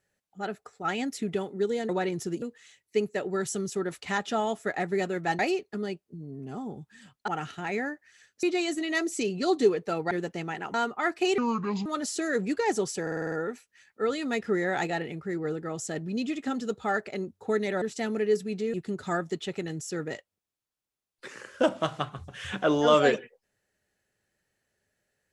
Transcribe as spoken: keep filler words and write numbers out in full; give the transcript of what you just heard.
a lot of clients who don't really understand wedding, so that you think that we're some sort of catch-all for every other event, right? I'm like, no, I want to hire. C J isn't an M C. You'll do it though, right? That they might not. Um, our caterer doesn't want to serve. You guys will serve. Early in my career, I got an inquiry where the girl said, we need you to come to the park and coordinate or understand what it is we do. You can carve the chicken and serve it. I love I it. Like,